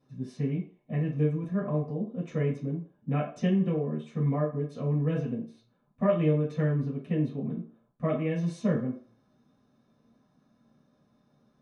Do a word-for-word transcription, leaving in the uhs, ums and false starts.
to the city and had lived with her uncle, a tradesman, not ten doors from Margaret's own residence, partly on the terms of a kinswoman, partly as a servant.